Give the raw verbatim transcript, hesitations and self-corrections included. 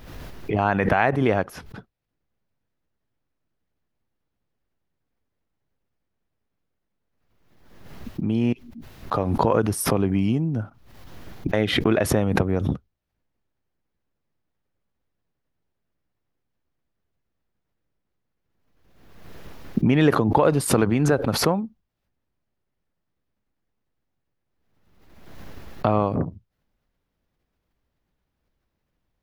يعني تعادل يا هكسب. مين كان قائد الصليبيين؟ ماشي، قول اسامي طب يلا. مين اللي كان قائد الصليبيين ذات نفسهم؟ اه.